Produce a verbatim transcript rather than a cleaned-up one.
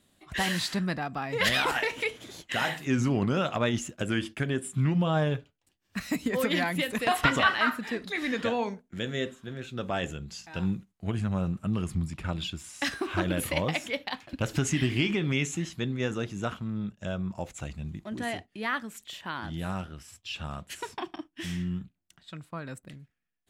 Deine Stimme dabei. Ja, sagt ihr so, ne? Aber ich, also ich könnte jetzt nur mal... Jetzt oh, jetzt, jetzt, jetzt fängt an einzutippen. Klingt wie eine Drohung. Ja, wenn wir jetzt, wenn wir schon dabei sind, ja. dann hole ich nochmal ein anderes musikalisches Highlight Sehr raus. Gern. Das passiert regelmäßig, wenn wir solche Sachen ähm, aufzeichnen. Wie, Unter Jahrescharts. Jahrescharts. hm. Schon voll das Ding.